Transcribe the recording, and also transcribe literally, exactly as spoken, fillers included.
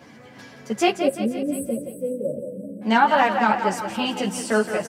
To take it, now that I've got this painted surface